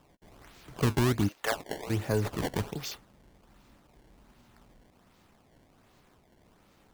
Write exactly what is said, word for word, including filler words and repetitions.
The baby definitely has the sniffles.